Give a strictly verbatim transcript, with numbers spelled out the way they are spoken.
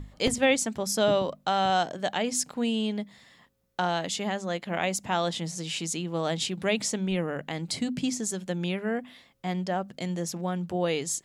It's very simple. So uh, the Ice Queen, uh, she has like her ice palace. She says she's evil, and she breaks a mirror, and two pieces of the mirror end up in this one boy's